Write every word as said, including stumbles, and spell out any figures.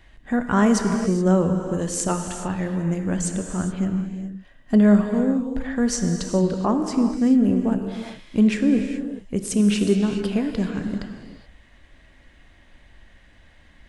Her eyes would glow with a soft fire when they rested upon him, and her whole person told all too plainly what, in truth, it seemed she did not care to hide.